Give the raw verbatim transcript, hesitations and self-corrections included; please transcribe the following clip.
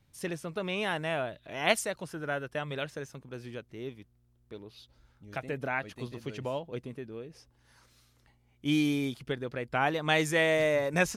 Seleção também, ah, né? Essa é considerada até a melhor seleção que o Brasil já teve, pelos catedráticos oitenta e dois do futebol, oitenta e dois. E que perdeu para a Itália, mas é nessa